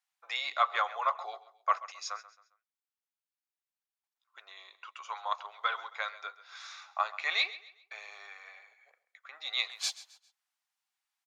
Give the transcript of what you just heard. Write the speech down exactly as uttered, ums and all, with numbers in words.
D abbiamo Monaco Partizan. Quindi tutto sommato un bel weekend anche lì. E quindi niente.